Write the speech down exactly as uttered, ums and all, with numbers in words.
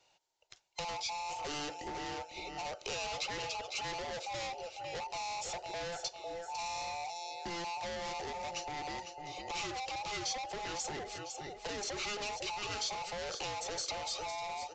For yourself, as a human compassion for ancestors.